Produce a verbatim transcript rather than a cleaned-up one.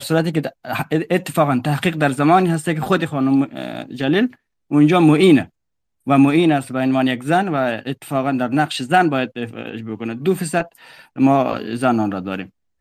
صورتی که اتفاقا تحقیق در زمانی هسته که خود خانم جلیل اونجا معینه و معین است به عنوان یک زن و اتفاقا در نقش زن باید بکنه. دو فیصد ما زنان را داریم.